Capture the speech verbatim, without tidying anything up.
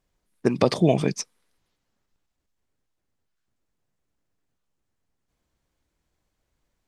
T'aimes pas trop en fait.